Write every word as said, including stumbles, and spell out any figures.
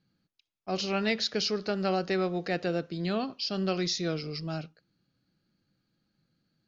Els renecs que surten de la teva boqueta de pinyó són deliciosos, Marc.